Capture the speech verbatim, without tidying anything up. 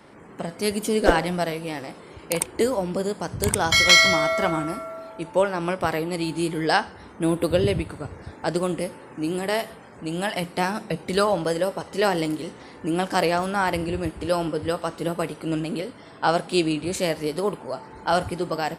പ്രത്യേകിച്ചൊരു കാര്യം പറയുകയാണ്, എട്ട് ഒമ്പത് പത്ത് ക്ലാസ്സുകൾക്ക് മാത്രമാണ് ഇപ്പോൾ നമ്മൾ പറയുന്ന രീതിയിലുള്ള നോട്ടുകൾ ലഭിക്കുക. അതുകൊണ്ട് നിങ്ങളുടെ നിങ്ങൾ എട്ടാം എട്ടിലോ ഒമ്പതിലോ പത്തിലോ അല്ലെങ്കിൽ നിങ്ങൾക്കറിയാവുന്ന ആരെങ്കിലും എട്ടിലോ ഒമ്പതിലോ പത്തിലോ പഠിക്കുന്നുണ്ടെങ്കിൽ അവർക്ക് ഈ വീഡിയോ ഷെയർ ചെയ്ത് കൊടുക്കുക. അവർക്കിത് ഉപകാരം